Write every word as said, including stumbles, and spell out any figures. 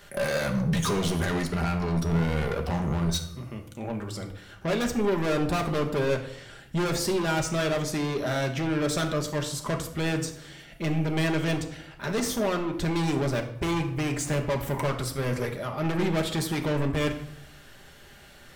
um, because of how he's been handled uh, opponent-wise. Mm-hmm. one hundred percent. Right, let's move over and talk about the U F C last night. Obviously, uh, Junior Dos Santos versus Curtis Blades in the main event. And this one, to me, was a big, big step up for Curtis Blades. Like, uh, on the rewatch this week over in bed,